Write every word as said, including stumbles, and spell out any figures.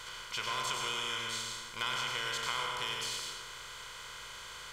Javonte Williams, Najee Harris, Kyle Pitts,